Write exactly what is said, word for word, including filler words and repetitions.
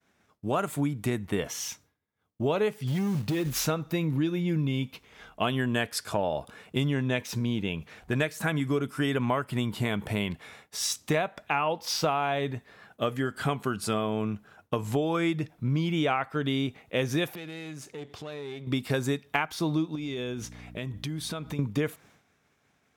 What if we did this? What if you did something really unique on your next call, in your next meeting, the next time you go to create a marketing campaign? Step outside of your comfort zone. Avoid mediocrity as if it is a plague, because it absolutely is, and do something different.